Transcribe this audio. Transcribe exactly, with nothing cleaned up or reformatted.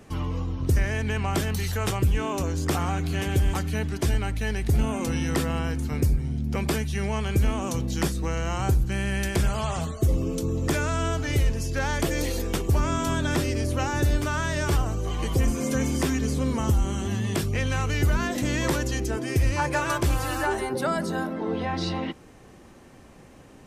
Hand in my hand because I'm yours. I can't, I can't pretend, I can't ignore you right from me. Don't think you wanna know just where I've been. Oh, done being distracted. The one I need is right in my arms. Your kisses taste the sweetest with mine, and I'll be right here with you till the end. I got my peaches out in Georgia. Oh yeah, shit.